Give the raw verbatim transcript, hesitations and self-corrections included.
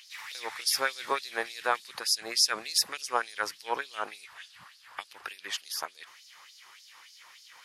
Evo, kroz sve ove godine nijedan puta se nisam ni smrzla, ni razbolila, ni, a poprilični sam već.